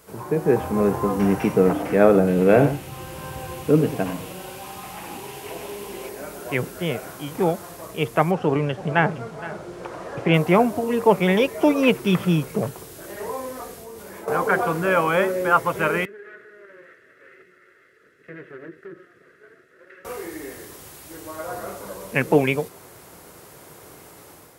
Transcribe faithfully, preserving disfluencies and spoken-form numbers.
Usted es uno de esos muñequitos que hablan, ¿verdad? ¿Dónde están? Que usted y yo estamos sobre un escenario, frente a un público selecto y exquisito. Veo cachondeo, ¿eh? Pedazo de ríe. El público.